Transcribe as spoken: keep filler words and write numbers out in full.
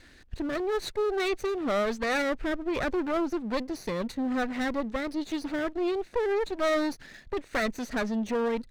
But among your schoolmates and hers there are probably other rows of good descent who have had advantages hardly inferior to those that Frances has enjoyed.